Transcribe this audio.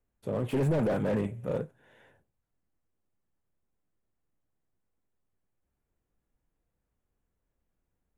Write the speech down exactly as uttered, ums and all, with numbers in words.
So actually, there's not that many, but